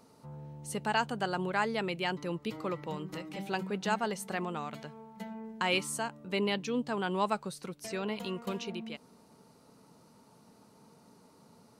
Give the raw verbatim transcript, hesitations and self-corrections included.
separata dalla muraglia mediante un piccolo ponte che flanqueggiava l'estremo nord. A essa venne aggiunta una nuova costruzione in conci di pietra.